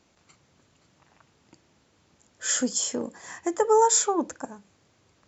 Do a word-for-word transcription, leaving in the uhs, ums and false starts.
шучу это была шутка